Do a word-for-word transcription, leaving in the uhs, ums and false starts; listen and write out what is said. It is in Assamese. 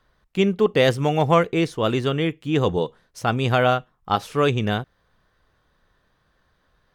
কিন্তু তেজ-মঙহৰ এই ছোৱালীজনীৰ কি হব স্বামীহাৰা আশ্ৰয়হীনা